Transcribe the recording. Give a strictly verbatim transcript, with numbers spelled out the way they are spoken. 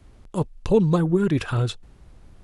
Upon my word it has.